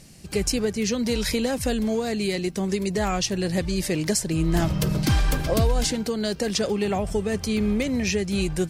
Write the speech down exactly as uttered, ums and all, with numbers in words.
كتيبة جند الخلافة الموالية لتنظيم داعش الإرهابي في القصرين. وواشنطن تلجأ للعقوبات من جديد